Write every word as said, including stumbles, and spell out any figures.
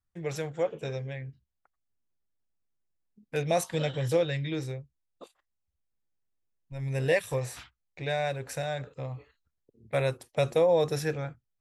Inversión fuerte también. Es más que una consola incluso. De de lejos. Claro, exacto. Para, para todo te sirve.